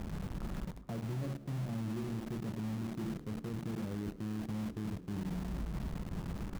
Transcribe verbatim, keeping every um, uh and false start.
I do not think I am willing to take up another seat, so therefore I will not take the seat.